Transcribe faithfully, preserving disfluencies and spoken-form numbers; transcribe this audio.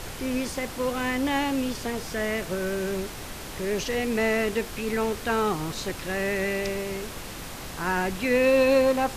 Si c'est pour un ami sincère que j'aimais depuis longtemps en secret, adieu la